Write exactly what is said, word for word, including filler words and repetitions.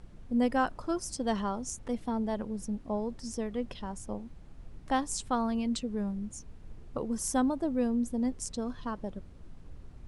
When they got close to the house, they found that it was an old deserted castle, fast falling into ruins, but with some of the rooms in it still habitable.